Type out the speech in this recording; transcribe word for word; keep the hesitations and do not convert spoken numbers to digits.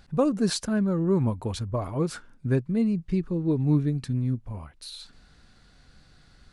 About this time a rumor got about that many people were moving to new parts.